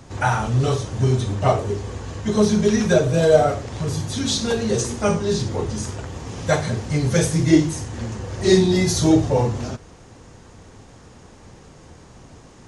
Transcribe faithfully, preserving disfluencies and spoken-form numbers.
are not going to be part of it. Because we believe that there are constitutionally established bodies that can investigate any so-called